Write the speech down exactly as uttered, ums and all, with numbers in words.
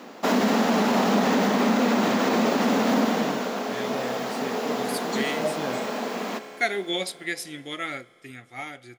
Cara, eu gosto porque assim, embora tenha vários e